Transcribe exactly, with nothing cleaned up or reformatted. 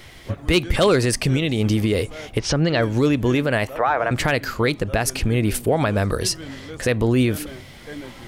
big pillars is community in D V A. It's something I really believe in and I thrive, and I'm trying to create the best community for my members because I believe